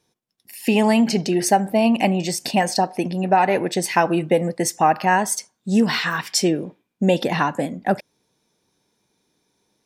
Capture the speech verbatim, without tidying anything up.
feeling to do something and you just can't stop thinking about it, which is how we've been with this podcast, you have to make it happen. Okay.